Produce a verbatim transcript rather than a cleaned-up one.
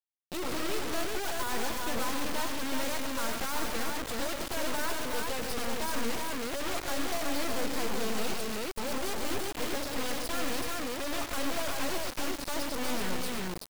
ई दुई तत्व आ रक्त वाहिका संवरक आकार के छोट करबाक एकर क्षमता में कोनो अंतर नहीं देखल गेल। यद्यपि एकर सुरक्षा में कोनो अंतर अछि स्पष्ट नहीं अछि।